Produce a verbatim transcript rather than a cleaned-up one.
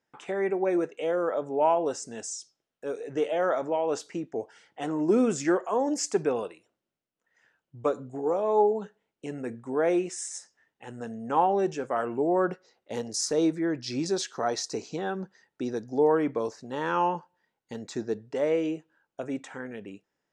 carried away with error of lawlessness, uh, the error of lawless people, and lose your own stability, but grow in the grace and the knowledge of our Lord and Savior Jesus Christ. To him be the glory both now and to the day of eternity.